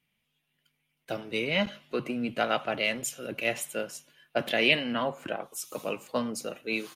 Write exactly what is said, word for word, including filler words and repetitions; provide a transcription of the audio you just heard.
També pot imitar l'aparença d'aquestes, atraient nàufrags cap al fons del riu.